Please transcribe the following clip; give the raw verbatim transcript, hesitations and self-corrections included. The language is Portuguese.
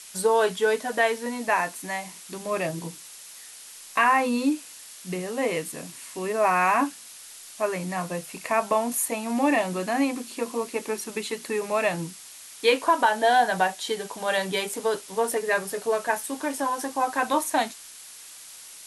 de oito a dez unidades, né, do morango. Aí, beleza, fui lá, falei, não, vai ficar bom sem o morango. Eu não lembro o que eu coloquei pra substituir o morango. E aí, com a banana batida com o morango, e aí, se você quiser, você coloca açúcar, se não, você coloca adoçante.